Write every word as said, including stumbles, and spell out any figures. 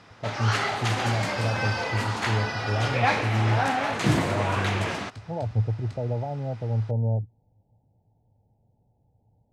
taką latę wyzyskuje popularność, czyli no właśnie, to freestylowanie, to łączenie